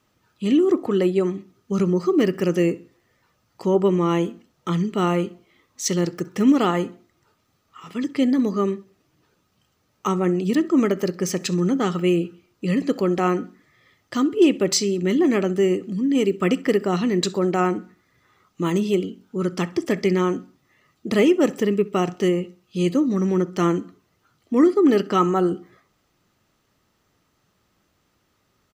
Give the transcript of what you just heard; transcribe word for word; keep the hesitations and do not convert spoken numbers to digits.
எல்லோருக்குள்ளேயும் ஒரு முகம் இருக்கிறது. கோபமாய், அன்பாய், சிலருக்கு திமிராய். அவளுக்கு என்ன முகம்? அவன் இறங்கும் இடத்திற்கு சற்று முன்னதாகவே எழுந்து கொண்டான். கம்பியை பற்றி மெல்ல நடந்து முன்னேறி படிக்கிறதுக்காக நின்று கொண்டான். மணியில் ஒரு தட்டு தட்டினான். டிரைவர் திரும்பி பார்த்து ஏதோ முணுமுணுத்தான். முழுதும் நிற்காமல்